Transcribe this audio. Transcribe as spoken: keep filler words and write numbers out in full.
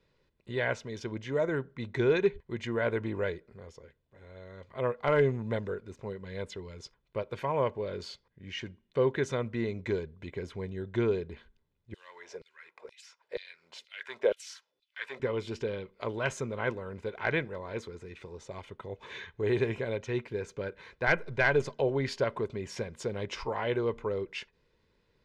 He asked me, he said, would you rather be good or would you rather be right? And I was like, uh, I don't I don't even remember at this point what my answer was. But the follow-up was, you should focus on being good, because when you're good, you're always in the right place. And I think that's I think that was just a, a lesson that I learned that I didn't realize was a philosophical way to kind of take this. But that that has always stuck with me since. And I try to approach